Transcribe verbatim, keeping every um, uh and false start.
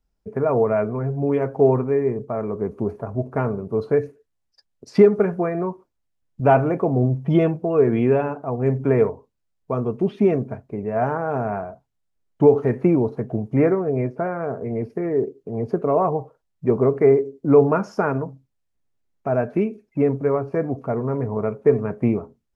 laboral no es muy acorde para lo que tú estás buscando. Entonces, siempre es bueno darle como un tiempo de vida a un empleo. Cuando tú sientas que ya tu objetivo se cumplieron en esa, en ese, en ese trabajo, yo creo que lo más sano para ti siempre va a ser buscar una mejor alternativa.